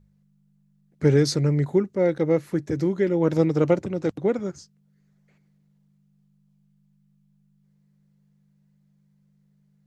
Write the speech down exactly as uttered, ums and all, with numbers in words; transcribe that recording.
Pero eso no es mi culpa, capaz fuiste tú que lo guardó en otra parte y no te acuerdas.